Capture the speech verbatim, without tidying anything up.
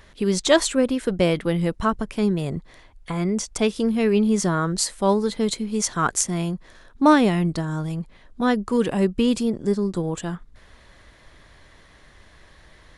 He was just ready for bed when her papa came in, and, taking her in his arms, folded her to his heart, saying, "My own darling, my good, obedient little daughter."